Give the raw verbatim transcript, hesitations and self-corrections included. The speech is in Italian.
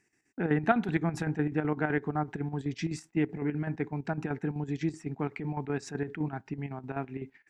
Eh, intanto ti consente di dialogare con altri musicisti e probabilmente con tanti altri musicisti in qualche modo essere tu un attimino a dargli